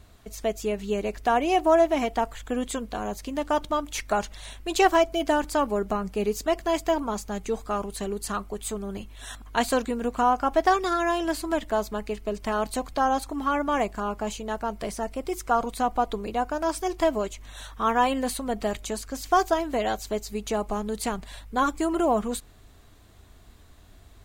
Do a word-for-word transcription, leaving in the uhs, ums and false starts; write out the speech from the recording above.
Եվ երեք տարի է որևէ հետաքրքրություն տարածքի նկատմամբ չկար, մինչև հայտնի դարձավ, որ բանկերից մեկն այստեղ մասնաճյուղ կառուցելու ցանկություն ունի։ Այսօր Գյումրու քաղաքապետարանը հանրային լսում էր կազմակերպել, թե արդյոք տարածքում հարմար է քաղաքաշինական տեսակետից կառուցապատում իրականացնել, թե ոչ։ Հանրային լսումը դեռ չսկսված, այն վերածվեց վիճաբանության։ Նախ Գյումրու օրհուստ